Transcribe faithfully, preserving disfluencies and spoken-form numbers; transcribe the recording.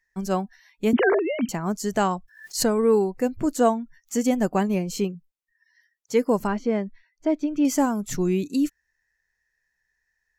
当中，研究想要知道收入跟不忠之间的关联性，结果发现，在经济上处于依